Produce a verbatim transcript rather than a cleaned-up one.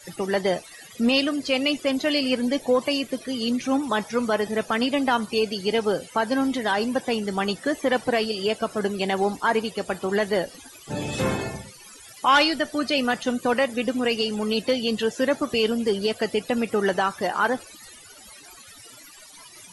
அறிவிக்கப்பட்டுள்ளது. மேலும் சென்னை சென்ட்ரலில் இருந்து கோட்டயத்துக்கு இன்றும் மற்றும் வருகிற பனிரெண்டாம் தேதி இரவு பதினொன்று ஐம்பத்தைந்து மணிக்கு சிறப்பு ரயில் இயக்கப்படும் எனவும் அறிவிக்கப்பட்டுள்ளது. ஆயுத பூஜை மற்றும் தொடர் விடுமுறையை முன்னிட்டு இன்று சிறப்பு பேருந்து இயக்க திட்டமிட்டுள்ளதாக அரசு